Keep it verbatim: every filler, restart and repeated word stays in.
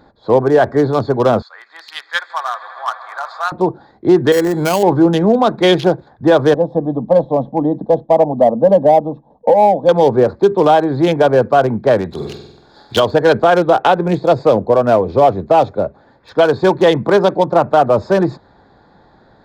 sobre a crise na segurança e disse ter falado com Akira Sato e dele não ouviu nenhuma queixa de haver recebido pressões políticas para mudar delegados ou remover titulares e engavetar inquéritos. Já o secretário da Administração, Coronel Jorge Tasca, esclareceu que a empresa contratada sem licitação